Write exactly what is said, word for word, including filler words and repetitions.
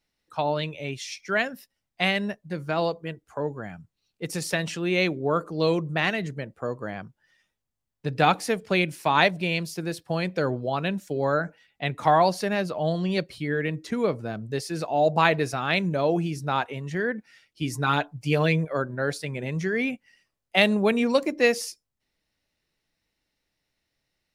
calling a strength and development program. It's essentially a workload management program. The Ducks have played five games to this point. They're one and four, and Karlsson has only appeared in two of them. This is all by design. No, he's not injured. He's not dealing or nursing an injury. And when you look at this,